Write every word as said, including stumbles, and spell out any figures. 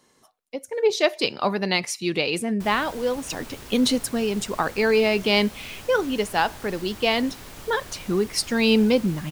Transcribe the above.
It's going to be shifting over the next few days, and that will start to inch its way into our area again. It'll heat us up for the weekend. Not too extreme, mid nineties.